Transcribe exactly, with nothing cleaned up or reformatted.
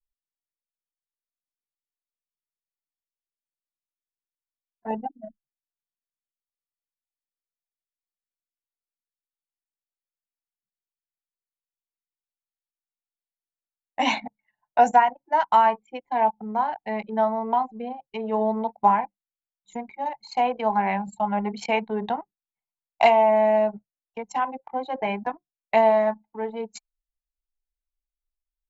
Öyle mi? Özellikle I T tarafında, eee, inanılmaz bir, eee, yoğunluk var. Çünkü şey diyorlar en son, öyle bir şey duydum. Eee, geçen bir projedeydim. Eee, proje için